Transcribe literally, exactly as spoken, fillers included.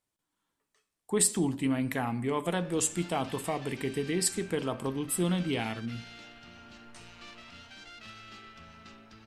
Quest'ultima in cambio avrebbe ospitato fabbriche tedesche per la produzione di armi.